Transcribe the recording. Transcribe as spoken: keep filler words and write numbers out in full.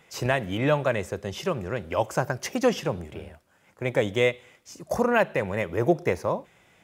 지난 일 년간에 있었던 실업률은 역사상 최저 실업률이에요. 그러니까 이게 코로나 때문에 왜곡돼서